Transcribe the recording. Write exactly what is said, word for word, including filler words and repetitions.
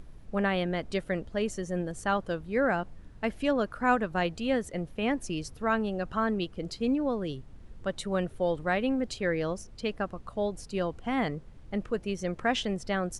When I am at different places in the south of Europe, I feel a crowd of ideas and fancies thronging upon me continually. But to unfold writing materials, take up a cold steel pen, and put these impressions down